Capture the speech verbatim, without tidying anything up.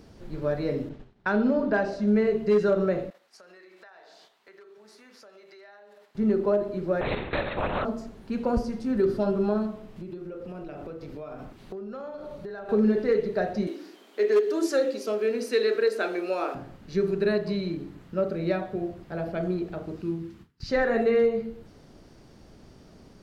ivoirienne. À nous d'assumer désormais son héritage et de poursuivre son idéal d'une école ivoirienne qui constitue le fondement du développement de la Côte d'Ivoire. Au nom de la communauté éducative et de tous ceux qui sont venus célébrer sa mémoire, je voudrais dire notre Yako à la famille Akoto. Chers aînés,